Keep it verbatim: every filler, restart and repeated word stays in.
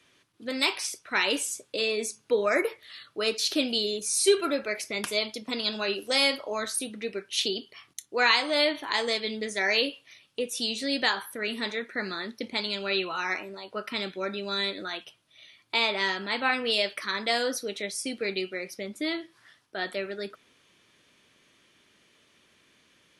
The next price is board, which can be super duper expensive depending on where you live, or super duper cheap. Where I live, I live in Missouri. It's usually about three hundred dollars per month depending on where you are and like what kind of board you want. Like at uh, my barn we have condos, which are super duper expensive, but they're really cool.